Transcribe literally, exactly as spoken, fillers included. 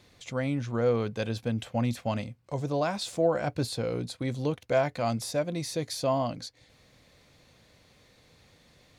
strange road that has been twenty twenty. Over the last four episodes, we've looked back on seventy-six songs